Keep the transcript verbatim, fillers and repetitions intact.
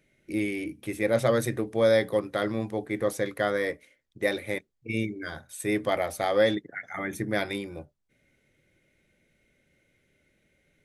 Y quisiera saber si tú puedes contarme un poquito acerca de, de Argentina, sí, para saber, a ver si me animo.